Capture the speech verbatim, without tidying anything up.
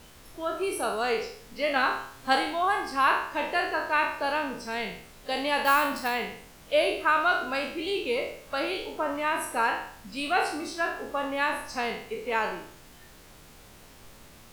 पोथी सब अछि जेना हरिमोहन झा खट्टर कक्काक तरंग छनि, कन्यादान छनि। एहिठामक मैथिली के पहिल उपन्यासकार जीवछ मिश्रक उपन्यास छनि इत्यादि।